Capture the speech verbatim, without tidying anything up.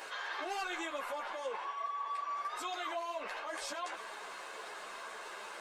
What a game of football! Donegal are champions!